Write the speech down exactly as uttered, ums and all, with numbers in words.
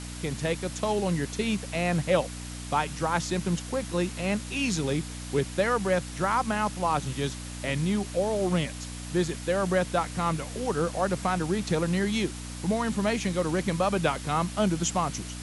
can take a toll on your teeth and health. Fight dry symptoms quickly and easily with TheraBreath Dry Mouth Lozenges and new oral rinse. Visit TheraBreath dot com to order or to find a retailer near you. For more information, go to rick and bubba dot com under the sponsors.